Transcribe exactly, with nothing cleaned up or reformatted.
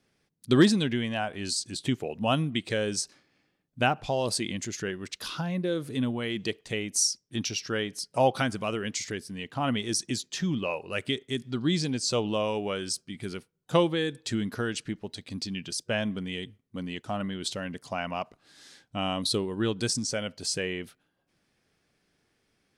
The reason they're doing that is, is twofold. One, because that policy interest rate, which kind of in a way dictates interest rates, all kinds of other interest rates in the economy, is is too low. Like it, it the reason it's so low was because of COVID, to encourage people to continue to spend when the when the economy was starting to climb up. Um, so a real disincentive to save.